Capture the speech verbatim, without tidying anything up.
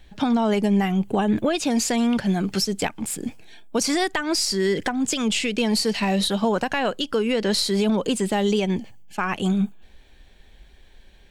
碰到了一个难关。我以前声音可能不是这样子，我其实当时刚进去电视台的时候，我大概有一个月的时间我一直在练发音。